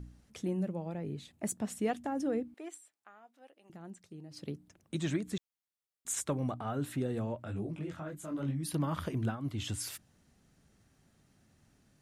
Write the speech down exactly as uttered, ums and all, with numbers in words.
kleiner geworden ist. Es passiert also etwas, aber in ganz kleinen Schritten. In der Schweiz ist es, da muss man alle vier Jahre eine Lohngleichheitsanalyse machen. Im Land ist es